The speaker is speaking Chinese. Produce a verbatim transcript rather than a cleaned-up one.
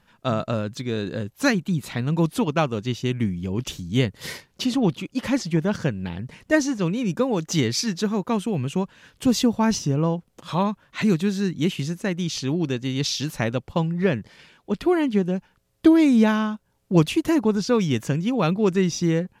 呃呃这个呃在地才能够做到的这些旅游体验。其实我觉一开始觉得很难，但是总经理跟我解释之后，告诉我们说做绣花鞋咯，好，还有就是也许是在地食物的这些食材的烹饪，我突然觉得对呀，我去泰国的时候也曾经玩过这些，